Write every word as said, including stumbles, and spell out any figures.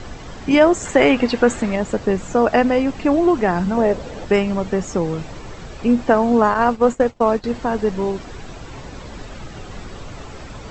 E eu sei que, tipo assim, essa pessoa é meio que um lugar, não é bem uma pessoa. Então lá você pode fazer bolo